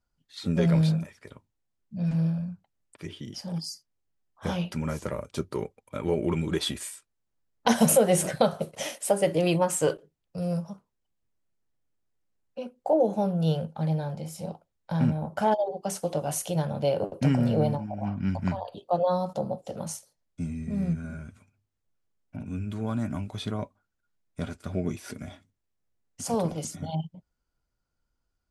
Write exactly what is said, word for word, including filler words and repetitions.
しんどいかもしれないですけど、うん。ぜひそうです。やってはい。もらえたら、ちょっと、あわ俺も嬉しいです。あ、そうですか。させてみます。うん。結構本人、あれなんですよ。うん。あの、体を動かすことが好きなので、うん。うん。特に上の子は。だからいいかなと思ってます。うん。うん。うんえー、運動はね、何かしらやられた方がいいっすよね。あとそうですね。はね。